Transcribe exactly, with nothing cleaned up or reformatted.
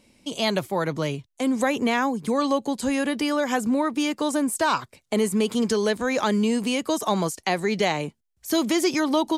and affordably. And right now, your local Toyota dealer has more vehicles in stock and is making delivery on new vehicles almost every day. So visit your local